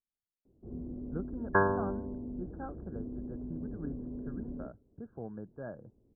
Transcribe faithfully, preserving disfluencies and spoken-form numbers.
Looking at the sun, we calculated that he would reach Tarifa before midday.